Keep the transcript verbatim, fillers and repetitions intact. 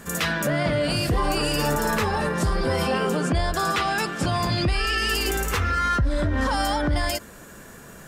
Baby, flowers never worked on me. Oh, now